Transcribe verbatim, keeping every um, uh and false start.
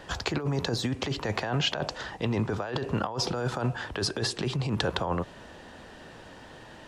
acht Kilometer südlich der Kernstadt in den bewaldeten Ausläufern des östlichen Hintertaunus.